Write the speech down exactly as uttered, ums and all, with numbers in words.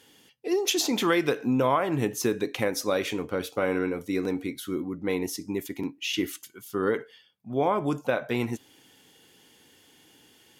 It's interesting to read that Nine had said that cancellation or postponement of the Olympics would, would mean a significant shift for it. Why would that be in his...